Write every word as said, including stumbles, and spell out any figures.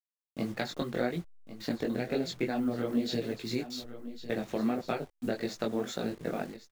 En cas contrari, s'entendrà que l'aspirant no reuneix els requisits per a formar part d'aquesta borsa de treball.